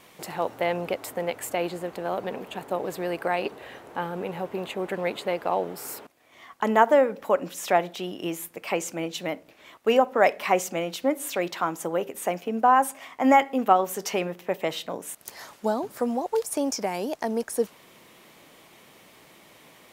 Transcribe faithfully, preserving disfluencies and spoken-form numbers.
to help them get to the next stages of development, which I thought was really great um, in helping children reach their goals. Another important strategy is the case management. We operate case managements three times a week at St Finbarr's, and that involves a team of professionals. Well, from what we've seen today, a mix of